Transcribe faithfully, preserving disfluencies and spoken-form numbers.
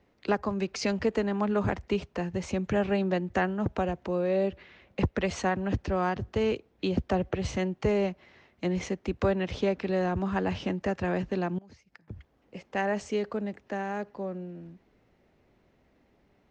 la convicción que tenemos los artistas de siempre reinventarnos para poder expresar nuestro arte y estar presente en ese tipo de energía que le damos a la gente a través de la música. Estar así de conectada con